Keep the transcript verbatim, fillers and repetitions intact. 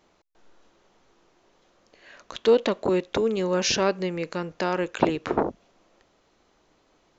кто такой туни лошадными кантары клип